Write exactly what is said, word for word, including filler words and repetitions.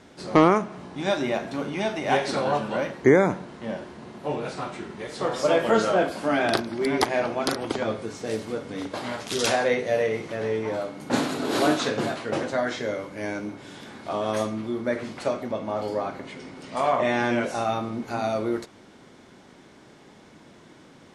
So huh? You have the you have the actual version, right? Yeah. Yeah. Oh, that's not true. When I first met Fran, we had a wonderful joke that stays with me. We were at a at a at a um, luncheon after a guitar show, and um, we were making talking about model rocketry. Oh, and yes. um, uh, we were.